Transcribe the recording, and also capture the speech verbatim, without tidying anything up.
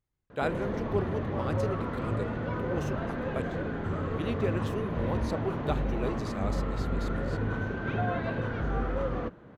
ٹایلرن چھُ کوٚرمُت پانژِ لٹہِ خاندر تہٕ اوسُکھ اکھ بچہِ وِلی ٹیلر سُنٛد موت سپُد دہَ جُلایی زٕساس عیسویَس منٛز۔